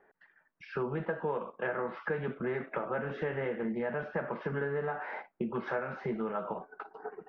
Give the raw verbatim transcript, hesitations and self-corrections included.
Zubietako errauskailu proiektua berriz ere geldiaraztea posible dela ikusarazi duelako.